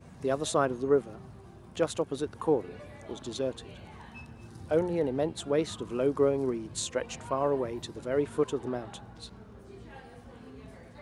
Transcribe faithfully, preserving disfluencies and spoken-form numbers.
The other side of the river, just opposite the cordon, was deserted. Only an immense waste of low-growing reeds stretched far away to the very foot of the mountains.